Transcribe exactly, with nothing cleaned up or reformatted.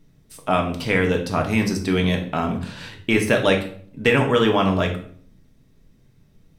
um, care that Todd Haynes is doing it, um, is that like they don't really want to like